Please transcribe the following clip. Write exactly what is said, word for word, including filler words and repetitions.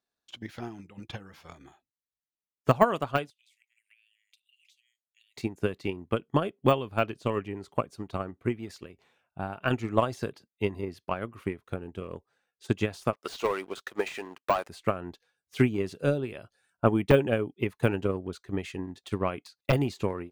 to be found on terra firma. The Horror of the Heights was around eighteen thirteen, but might well have had its origins quite some time previously. Uh, Andrew Lycett, in his biography of Conan Doyle, suggests that the story was commissioned by the Strand three years earlier. And we don't know if Conan Doyle was commissioned to write any story